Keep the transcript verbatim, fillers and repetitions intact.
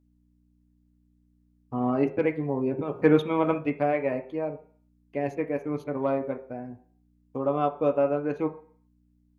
हाँ इस तरह की मूवी है, तो फिर उसमें मतलब दिखाया गया है कि यार कैसे कैसे वो सरवाइव करता है। थोड़ा मैं आपको बताता हूँ, जैसे वो